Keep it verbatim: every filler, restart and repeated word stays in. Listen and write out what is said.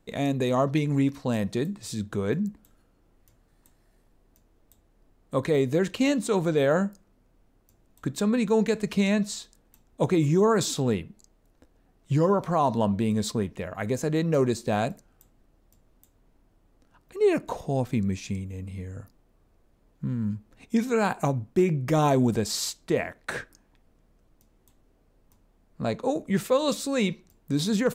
and they are being replanted. This is good. Okay, there's Cants over there. Could somebody go and get the Cants? Okay, you're asleep. You're a problem being asleep there. I guess I didn't notice that. I need a coffee machine in here. Hmm. Either that, a big guy with a stick. Like, oh, you fell asleep. This is your